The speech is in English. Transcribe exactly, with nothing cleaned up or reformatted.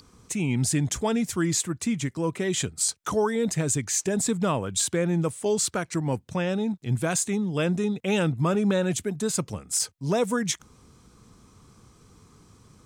Teams in twenty-three strategic locations. Corient has extensive knowledge spanning the full spectrum of planning, investing, lending, and money management disciplines. Leverage